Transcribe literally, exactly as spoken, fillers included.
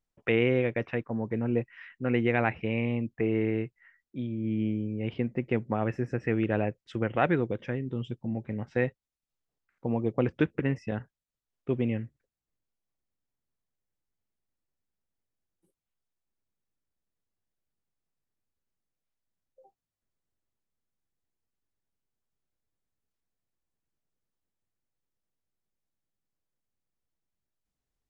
pega, ¿cachai? Como que no le, no le llega a la gente. Y hay gente que a veces se hace viral súper rápido, ¿cachai? Entonces, como que no sé, como que cuál es tu experiencia, tu opinión.